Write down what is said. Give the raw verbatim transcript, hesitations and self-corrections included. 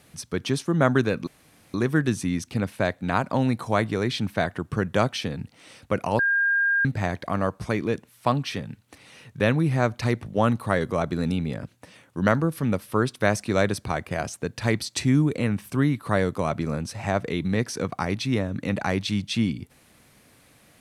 But just remember that liver disease can affect not only coagulation factor production, but also impact on our platelet function. Then we have type one cryoglobulinemia. Remember from the first vasculitis podcast that types two and three cryoglobulins have a mix of I G M and I G G.